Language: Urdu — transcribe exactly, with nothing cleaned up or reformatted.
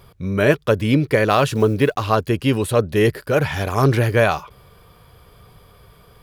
میں قدیم کیلاش مندر احاطے کی وسعت دیکھ کر حیران رہ گیا!